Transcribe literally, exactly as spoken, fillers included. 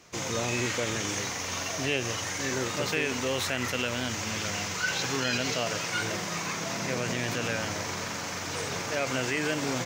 जी जी बस ये दो सेंट चले हुए स्टूडेंट सारे के बाद जिमें चले हुए अपने रीजन